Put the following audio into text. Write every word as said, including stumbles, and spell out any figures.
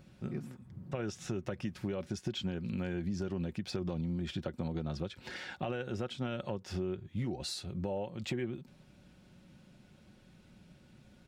Jest. To jest taki twój artystyczny wizerunek i pseudonim, jeśli tak to mogę nazwać. Ale zacznę od Juos, bo ciebie